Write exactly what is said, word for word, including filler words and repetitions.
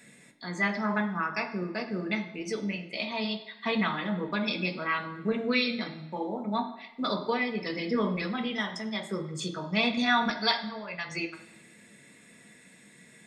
Ờ, giao thoa văn hóa các thứ, các thứ này. Ví dụ mình sẽ hay hay nói là mối quan hệ việc làm win-win ở thành phố đúng không? Nhưng mà ở quê thì tôi thấy thường nếu mà đi làm trong nhà xưởng thì chỉ có nghe theo mệnh lệnh thôi, làm gì mà